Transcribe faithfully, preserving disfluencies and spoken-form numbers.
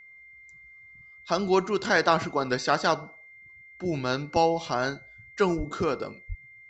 韩国驻泰大使馆的辖下部门包含政务课等。